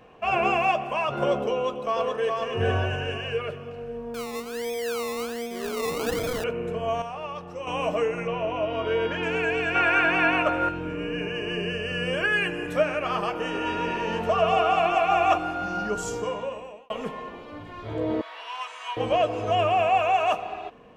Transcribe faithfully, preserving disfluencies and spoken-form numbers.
Io son